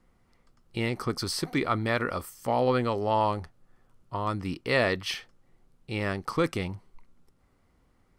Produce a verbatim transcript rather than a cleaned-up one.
and click. So simply a matter of following along on the edge and clicking,